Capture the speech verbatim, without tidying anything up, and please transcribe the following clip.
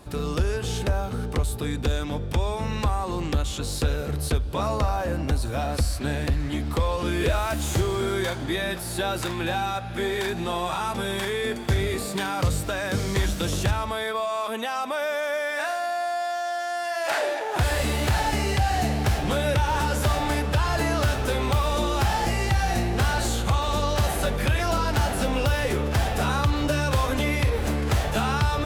Лиш шлях, просто йдемо помалу, наше серце палає, не згасне ніколи. Я чую, як б'ється земля під ногами, і пісня росте між дощами й вогнями.